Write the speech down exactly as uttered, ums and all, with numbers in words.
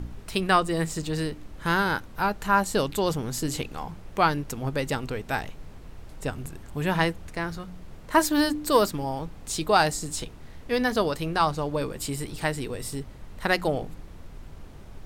听到这件事就是啊啊，他是有做什么事情哦，不然怎么会被这样对待？这样子，我就还跟他说，他是不是做了什么奇怪的事情？因为那时候我听到的时候，我以为其实一开始以为是他在跟我